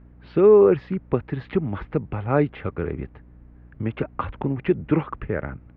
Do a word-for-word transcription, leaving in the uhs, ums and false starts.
سٲرسٕے پٔتھرِس چھِ مستہٕ بلاے چھٔکرٲوِتھ مےٚ چھِ اتھ کُن وٕچھِتھ درٛۄکھ پھیران